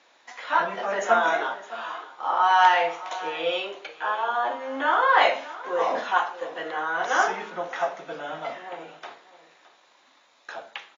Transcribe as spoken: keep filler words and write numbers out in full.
cut the first banana. I think a knife will cut the banana. See if it'll cut the banana. Okay. Cut.